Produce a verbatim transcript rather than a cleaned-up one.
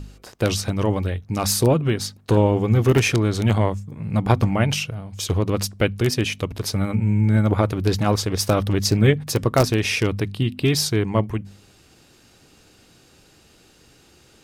це теж згенерований на Sotheby's, то вони вирішили за нього набагато менше, всього двадцять п'ять тисяч, тобто це не, не набагато відрізнялося від стартової ціни. Це показує, що такі кейси, мабуть,